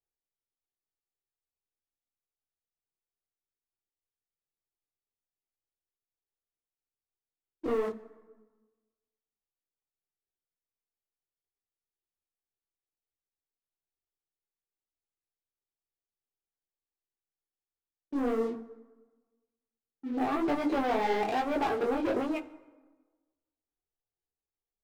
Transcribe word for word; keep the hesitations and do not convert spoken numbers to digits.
Ừ. Ừ. Đó, cho nói chung là em với bạn cũng nói chuyện với nhau.